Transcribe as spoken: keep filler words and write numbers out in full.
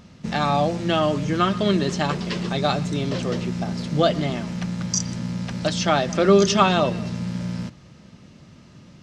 Ow, no, you're not going to attack me. I got into the inventory too fast. What now? Let's try it. Photo of a child.